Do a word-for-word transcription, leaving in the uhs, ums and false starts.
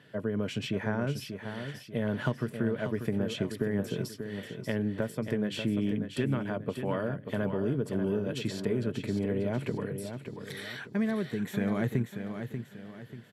every emotion she has, she has and help her through everything that she experiences. And that's something that she did not have before, and I believe it's a lure that she stays with the community afterwards. I mean, I would think so. I think so. I think so. I think so.